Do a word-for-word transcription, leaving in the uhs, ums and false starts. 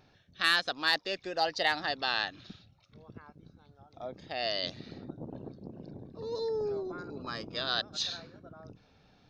hai sập mai tiết cứ đón trang hai bàn ok oh my god